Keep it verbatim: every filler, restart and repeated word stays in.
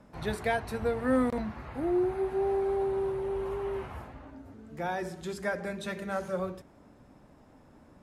Just got to the room. Ooh. Guys, just got done checking out the hotel.